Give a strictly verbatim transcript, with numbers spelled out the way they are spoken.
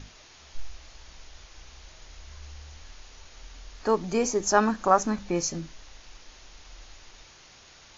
топ десять самых классных песен